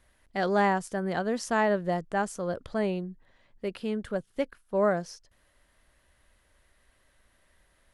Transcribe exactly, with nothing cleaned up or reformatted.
At last, on the other side of that desolate plain, they came to a thick forest.